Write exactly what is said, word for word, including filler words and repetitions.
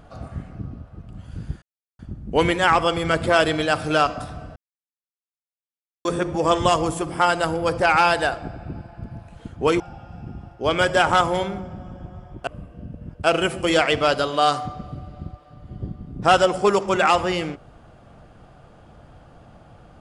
ومن أعظم مكارم الأخلاق يحبها الله سبحانه وتعالى ومدحهم الرفق يا عباد الله. هذا الخلق العظيم